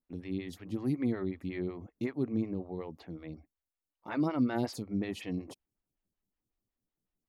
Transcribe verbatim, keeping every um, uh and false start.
reviews, would you leave me a review? It would mean the world to me. I'm on a massive mission